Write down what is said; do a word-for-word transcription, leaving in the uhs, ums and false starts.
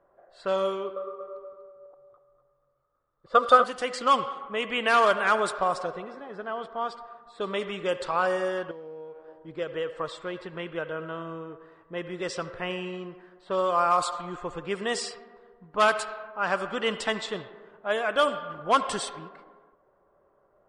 So, sometimes it takes long. Maybe now an hour's passed, I think, isn't it? Is an hour's passed? So maybe you get tired or you get a bit frustrated, maybe, I don't know. Maybe you get some pain. So I ask you for forgiveness. But I have a good intention. I, I don't want to speak.